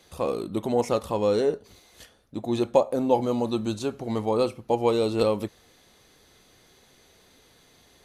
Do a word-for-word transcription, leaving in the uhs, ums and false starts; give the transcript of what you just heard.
tra- de commencer à travailler. Du coup, j'ai pas énormément de budget pour mes voyages. Je peux pas voyager avec